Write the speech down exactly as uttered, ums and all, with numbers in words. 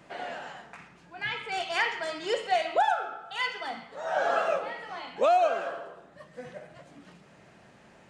When I say Angelin, you say woo! Angelin! Angelin! Whoa!